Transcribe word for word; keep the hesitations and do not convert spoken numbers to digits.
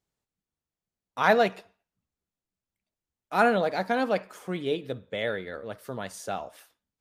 I, like I don't know, like, I kind of, like, create the barrier, like, for myself.